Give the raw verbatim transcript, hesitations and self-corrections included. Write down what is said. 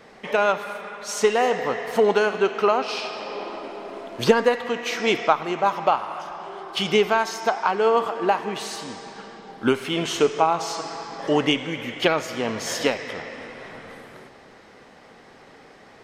Un célèbre fondeur de cloches vient d'être tué par les barbares qui dévastent alors la Russie. Le film se passe au début du quinzième siècle.